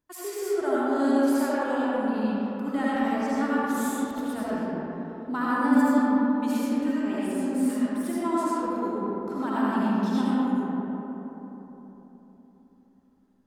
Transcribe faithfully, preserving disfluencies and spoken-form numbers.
गासै सोहोरावनो फिसा गलाफोरनि गोदान गायजेन्नाया उसु-खुथु जादों, मानोना जों बिसोरनि थाखाय जोंनि साबसिन मावसाफोरखौ खोमानांनायनि गिनांगौ दं।